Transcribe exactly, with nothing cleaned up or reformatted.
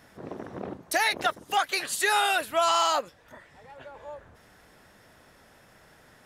Take the fucking shoes, Rob!